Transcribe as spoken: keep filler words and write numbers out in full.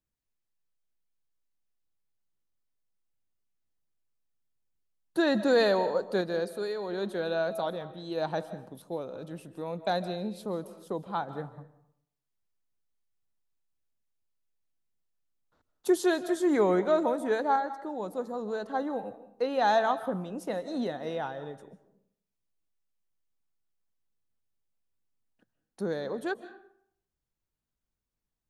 对对，我对对，所以我就觉得早点毕业还挺不错的，就是不用担惊受受怕这样。就是就是有一个同学，他跟我做小组作业，他用 A I，然后很明显的一眼 A I 那种。对，我觉得